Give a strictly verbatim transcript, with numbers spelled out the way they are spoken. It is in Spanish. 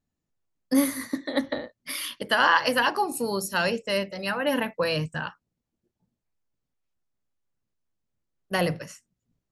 Estaba, estaba confusa, ¿viste? Tenía varias respuestas. Dale, pues.